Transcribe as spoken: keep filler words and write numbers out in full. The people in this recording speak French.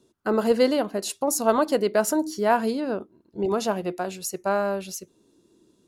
à me révéler, en fait. Je pense vraiment qu'il y a des personnes qui arrivent, mais moi, j'arrivais pas. Je sais pas, je sais